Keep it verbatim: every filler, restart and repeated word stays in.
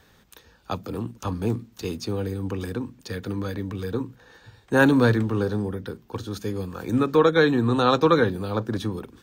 അപ്പനും അമ്മയും ചേച്ചിയും അളിയനും പിള്ളേരും ചേട്ടനും ഭാര്യയും പിള്ളേരും ഞാനും ഭാര്യയും പിള്ളേരും കൂടിയിട്ട് കുറച്ച് ദിവസത്തേക്ക് വന്നാൽ ഇന്നത്തോടെ കഴിഞ്ഞു, ഇന്ന് നാളത്തോടെ കഴിഞ്ഞു, നാളെ തിരിച്ചു പോരും.